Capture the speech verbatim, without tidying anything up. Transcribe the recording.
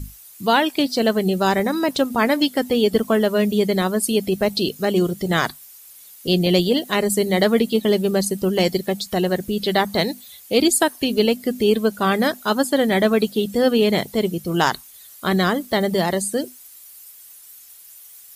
வாழ்க்கை செலவு நிவாரணம் மற்றும் பணவீக்கத்தை எதிர்கொள்ள வேண்டியதன் அவசியத்தை பற்றி வலியுறுத்தினார். இந்நிலையில் அரசின் நடவடிக்கைகளை விமர்சித்துள்ள எதிர்க்கட்சித் தலைவர் பீட்டர் டாட்டன் எரிசக்தி விலைக்கு தீர்வு காண அவசர நடவடிக்கை தேவை என தெரிவித்துள்ளார். ஆனால் தனது அரசு